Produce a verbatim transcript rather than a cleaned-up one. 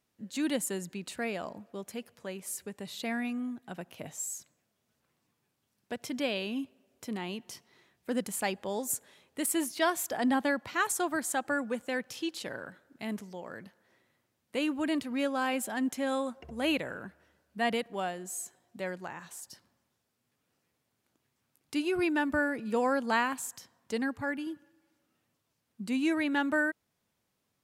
Judas's betrayal will take place with the sharing of a kiss. But today, tonight, for the disciples, this is just another Passover supper with their teacher and Lord. They wouldn't realize until later that it was their last. Do you remember your last dinner party? Do you remember